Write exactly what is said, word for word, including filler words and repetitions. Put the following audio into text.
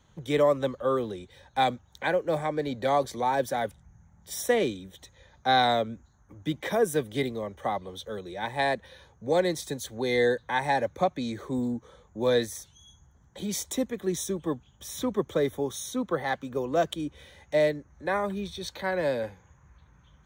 get on them early. Um, I don't know how many dogs' lives I've saved um, because of getting on problems early. I had one instance where I had a puppy who was, he's typically super, super playful, super happy-go-lucky, and now he's just kind of